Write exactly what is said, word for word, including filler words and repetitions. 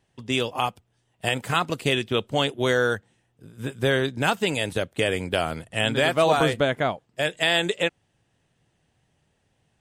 deal up and complicate it to a point where th- there nothing ends up getting done, and, and the that's developers why, back out. And and, and